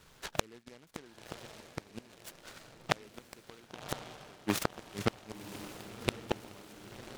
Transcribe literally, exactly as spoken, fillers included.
Hay lesbianas que les gusta ser femeninas. Hay otras que por el contrario les gusta que piensen en el mismo.